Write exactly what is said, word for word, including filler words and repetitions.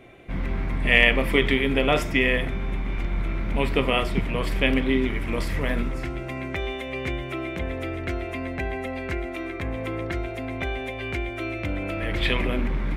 Uh, but for it to, in the last year, most of us, we've lost family, we've lost friends. Children.